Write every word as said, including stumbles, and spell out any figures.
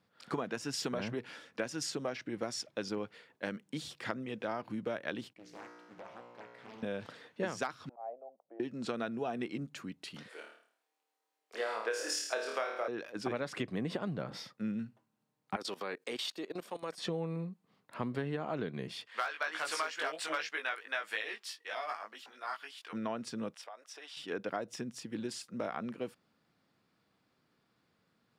Guck mal, das ist zum Beispiel, das ist zum Beispiel was, also ähm, ich kann mir darüber ehrlich gesagt überhaupt gar keine ja. Sachmeinung bilden, sondern nur eine intuitive. Ja, das ist, also weil, weil also aber das geht mir nicht anders. Mhm. Also weil echte Informationen haben wir hier alle nicht. Weil, weil ich zum Beispiel, hab zum Beispiel in der, in der Welt, ja, habe ich eine Nachricht um neunzehn Uhr zwanzig, dreizehn Zivilisten bei Angriff